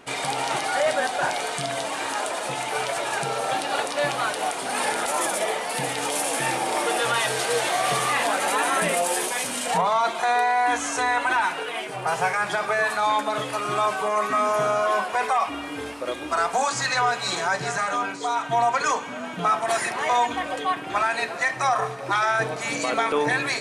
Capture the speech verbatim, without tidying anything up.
Pasangan sampai nomor telur puluh petok Prabu Siliwangi Haji Sarul Pak Polo Beduk Pak Polo Tipung Melanit Jektor Haji Imam Helmi